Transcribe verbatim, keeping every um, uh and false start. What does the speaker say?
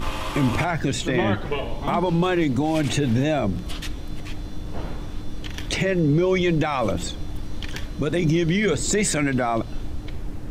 in Pakistan, huh? Our money going to them, ten million dollars, but they give you a six hundred dollars.